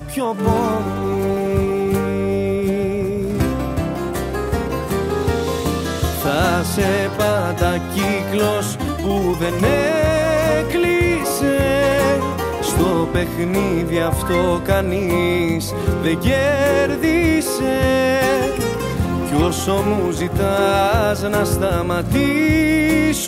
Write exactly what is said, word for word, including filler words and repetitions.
πιο πολύ. Θα σε πάντα κύκλος που δεν έκλεισε, στο παιχνίδι αυτό κανείς δεν κέρδισε. Κι όσο μου ζητάς να σταματήσω,